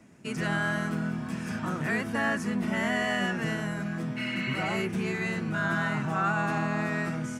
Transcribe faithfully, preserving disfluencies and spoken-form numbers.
Done on earth as in heaven, right here in my heart.